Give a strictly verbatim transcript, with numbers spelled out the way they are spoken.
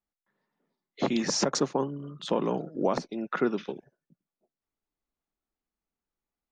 His saxophone solo was incredible.